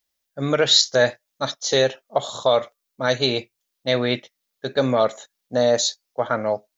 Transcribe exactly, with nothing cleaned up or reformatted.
Ym mryste, natur, ochr, mae hi, newid, dy gymorth, nes, gwahanol.